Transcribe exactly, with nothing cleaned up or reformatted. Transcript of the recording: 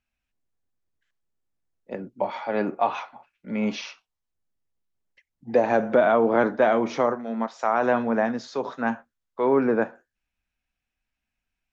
البحر الأحمر ماشي. دهب بقى وغردقة وشرم ومرسى علم والعين السخنة، كل ده.